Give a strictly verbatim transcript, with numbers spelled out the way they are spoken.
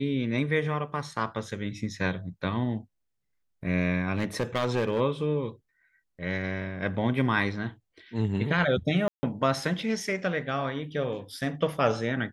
e nem vejo a hora passar, para ser bem sincero. Então, é, além de ser prazeroso, é, é bom demais, né? E, Uhum. cara, eu tenho bastante receita legal aí que eu sempre tô fazendo